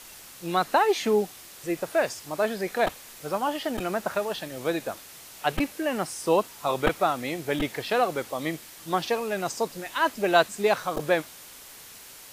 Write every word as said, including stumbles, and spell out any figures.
מתישהו זה יתפס, מתישהו זה יקרה. וזה משהו שאני לומד את החבר'ה שאני עובד איתם. עדיף לנסות הרבה פעמים ולהיכשל הרבה פעמים, מאשר לנסות מעט ולהצליח הרבה.